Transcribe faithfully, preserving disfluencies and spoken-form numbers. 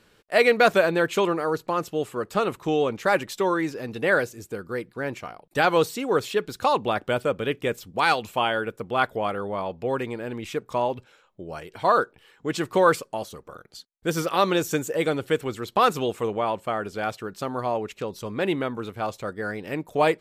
Egg and Betha and their children are responsible for a ton of cool and tragic stories, and Daenerys is their great-grandchild. Davos Seaworth's ship is called Black Betha, but it gets wildfired at the Blackwater while boarding an enemy ship called White Hart, which of course also burns. This is ominous since Aegon the Fifth was responsible for the wildfire disaster at Summerhall, which killed so many members of House Targaryen and quite